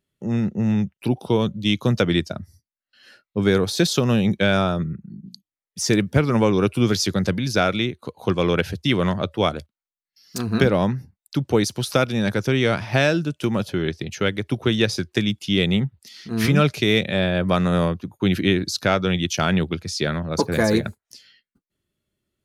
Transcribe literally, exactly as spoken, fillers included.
un, un trucco di contabilità, ovvero se sono in, uh, se perdono valore tu dovresti contabilizzarli co- col valore effettivo, no? Attuale. Mm-hmm. Però tu puoi spostarli nella categoria held to maturity, cioè che tu quegli asset te li tieni mm-hmm. fino al che eh, vanno, quindi scadono i dieci anni o quel che siano la scadenza. Okay.